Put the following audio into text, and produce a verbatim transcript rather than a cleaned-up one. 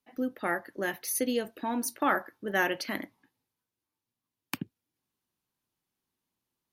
JetBlue Park left City of Palms Park without a tenant.